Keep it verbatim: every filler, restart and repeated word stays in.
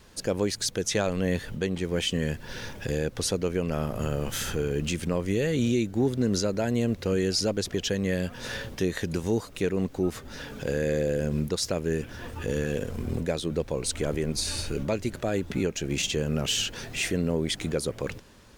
Wojsk Specjalnych będzie właśnie posadowiona w Dziwnowie i jej głównym zadaniem to jest zabezpieczenie tych dwóch kierunków dostawy gazu do Polski, a więc Baltic Pipe i oczywiście nasz świnoujski gazoport.